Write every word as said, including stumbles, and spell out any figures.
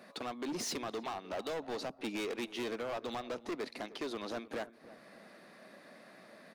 Una bellissima domanda, dopo sappi che rigirerò la domanda a te perché anch'io sono sempre